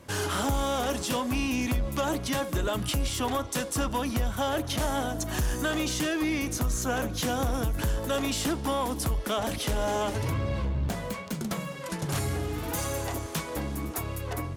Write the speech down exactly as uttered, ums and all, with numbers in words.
هر جا میری برگرد دلم کی شما تته با یه حرکت نمیشه بی تو سر کرد نمیشه با تو قهر کرد